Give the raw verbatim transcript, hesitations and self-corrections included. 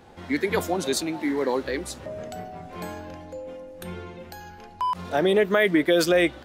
Do you think your phone's listening to you at all times? I mean, it might, because like